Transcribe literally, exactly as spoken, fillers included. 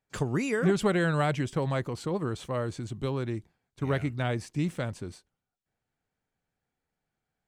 career. Here's what Aaron Rodgers told Michael Silver as far as his ability to yeah. recognize defenses.